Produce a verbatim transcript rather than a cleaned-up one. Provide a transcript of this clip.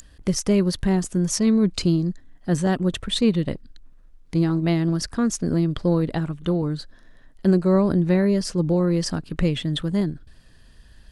This day was passed in the same routine as that which preceded it. The young man was constantly employed out of doors, and the girl in various laborious occupations within.